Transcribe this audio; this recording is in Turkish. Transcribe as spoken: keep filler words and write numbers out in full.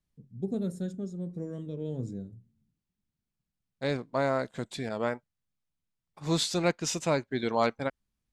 Bu kadar saçma sapan programlar olamaz ya. Evet bayağı kötü ya. Ben Houston Rockets'ı takip ediyorum. Alperen